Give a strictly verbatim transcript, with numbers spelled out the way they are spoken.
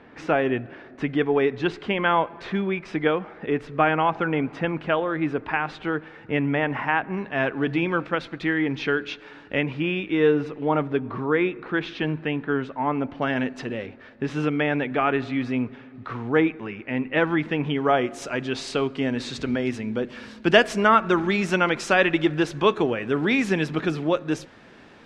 Excited to give away. It just came out two weeks ago. It's by an author named Tim Keller. He's a pastor in Manhattan at Redeemer Presbyterian Church, and he is one of the great Christian thinkers on the planet today. This is a man that God is using greatly, and everything he writes, I just soak in. It's just amazing. But, but that's not the reason I'm excited to give this book away. The reason is because what this